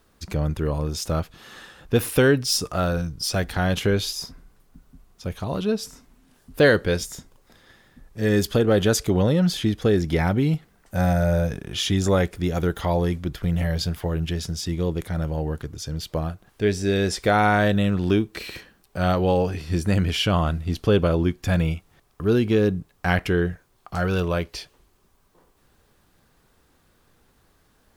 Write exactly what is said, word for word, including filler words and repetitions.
going through all this stuff. The third uh, psychiatrist, psychologist, therapist is played by Jessica Williams. She plays Gabby. Uh, she's like the other colleague between Harrison Ford and Jason Segel. They kind of all work at the same spot. There's this guy named Luke. Uh, well, his name is Sean. He's played by Luke Tenney. A really good actor. I really liked